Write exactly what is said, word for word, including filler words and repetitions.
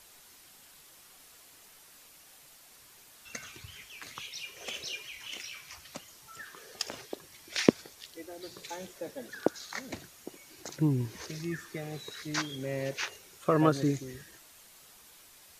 এটা হলো science faculty, হুম, physics, chemistry, math, pharmacy,